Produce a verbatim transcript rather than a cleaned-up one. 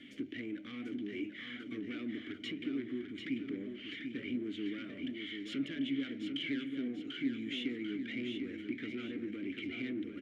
the pain audibly around the particular group of people that he was around. Sometimes you got to be careful who you share your pain with, because not everybody can handle it.